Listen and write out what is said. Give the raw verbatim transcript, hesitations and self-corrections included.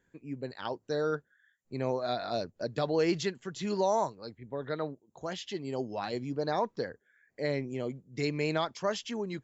you've been out there, you know, a, a double agent for too long. Like, people are going to question, you know, why have you been out there? And, you know, they may not trust you when you